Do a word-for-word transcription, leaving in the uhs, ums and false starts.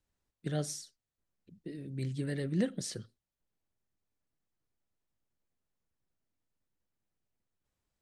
Biraz e, bilgi verebilir misin?